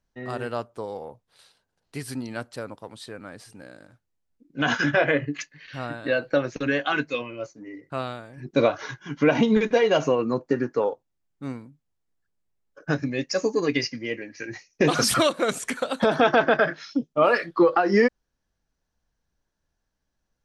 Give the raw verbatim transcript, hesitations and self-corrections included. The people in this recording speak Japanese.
あれだとディズニーになっちゃうのかもしれないですね。な、いや、はい。多分それあると思いますね。はい。だから、フライングダイナソー乗ってると、うん。めっちゃ外の景色見えるんですよね。あ、なんか そうなんですか。あれこう、あ、